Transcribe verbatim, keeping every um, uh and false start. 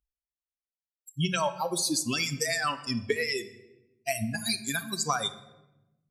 you know, I was just laying down in bed at night and I was like,